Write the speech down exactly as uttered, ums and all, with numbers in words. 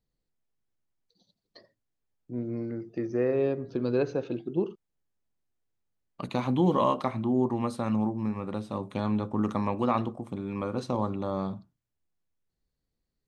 مم، التزام في المدرسة في الحضور. كحضور اه كحضور ومثلا هروب من المدرسة والكلام ده كله كان موجود عندكم في المدرسة ولا؟